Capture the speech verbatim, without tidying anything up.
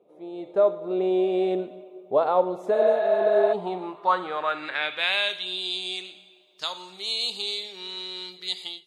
في تضليل وأرسل إليهم طيرا أبابيل ترميهم بحجارة